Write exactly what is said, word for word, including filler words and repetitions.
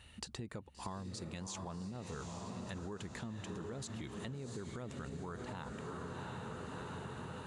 to take up arms against one another, and were to come to the rescue if any of their brethren were attacked.